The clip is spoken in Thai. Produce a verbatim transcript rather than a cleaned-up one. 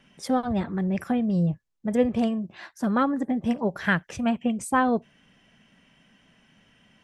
ช่วงเนี้ยมันไม่ค่อยมีมันจะเป็นเพลงส่วนมากมันจะเป็นเพลงอกหักใช่ไหมเพลงเศร้า